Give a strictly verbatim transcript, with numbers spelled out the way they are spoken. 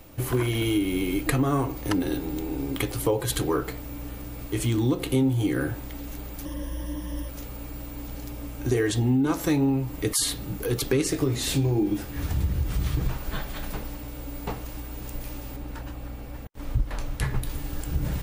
If we come out and then get the focus to work, if you look in here, there's nothing, it's it's basically smooth.